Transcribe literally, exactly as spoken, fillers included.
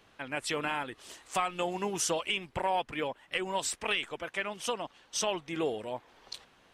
nazionali fanno un uso improprio e uno spreco, perché non sono soldi loro,